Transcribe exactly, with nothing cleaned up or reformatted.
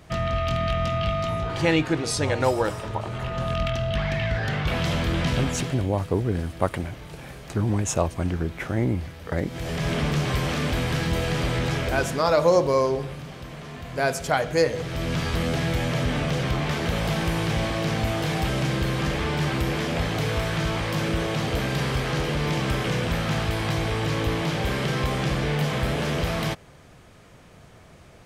Kenny couldn't sing a note worth a buck. I'm just going to walk over there and fucking throw myself under a train, right? That's not a hobo, that's Chai Pei.